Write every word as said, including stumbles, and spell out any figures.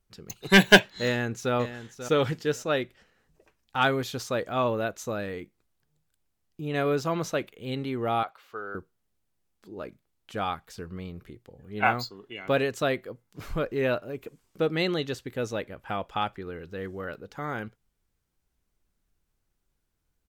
to me. and so, and so, so it just like, I was just like, oh, that's like, you know, it was almost like indie rock for like jocks or mean people, you know? Absolutely, yeah. But it's like, yeah, like, but mainly just because like of how popular they were at the time.